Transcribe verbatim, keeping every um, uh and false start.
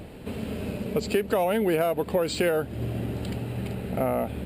Let's keep going. We have, of course, here uh,